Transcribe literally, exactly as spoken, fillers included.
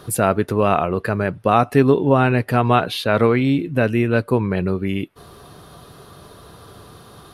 ސާބިތުވާ އަޅުކަމެއް ބާތިލުވާނެކަމަށް ޝަރުޢީ ދަލީލަކުން މެނުވީ